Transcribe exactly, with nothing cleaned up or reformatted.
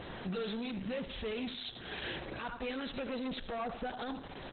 dois mil e dezesseis, apenas para que a gente possa